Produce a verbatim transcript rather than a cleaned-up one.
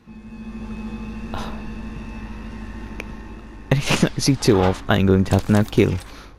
Anything I see two of, I'm going to have to now kill.